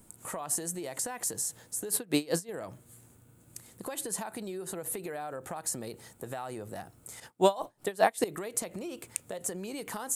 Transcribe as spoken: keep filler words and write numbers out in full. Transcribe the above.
crosses the x-axis. So this would be a zero. The question is, how can you sort of figure out or approximate the value of that? Well, there's actually a great technique that's immediate constant.